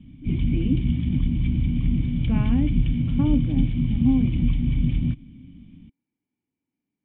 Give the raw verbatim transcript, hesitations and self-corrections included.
See? God calls us to holiness.